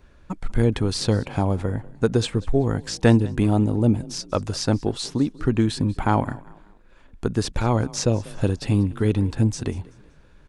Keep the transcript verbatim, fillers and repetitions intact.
I'm not prepared to assert, however, that this rapport extended beyond the limits of the simple sleep-producing power, but this power itself had attained great intensity.